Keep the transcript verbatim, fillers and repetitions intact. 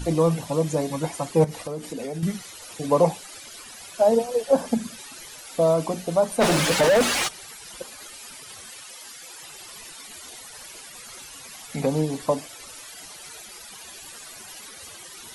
اللي هو انتخابات زي ما بيحصل كده انتخابات في الأيام دي، وبروح أيوة أيوة فكنت بكسب الانتخابات. جميل، اتفضل.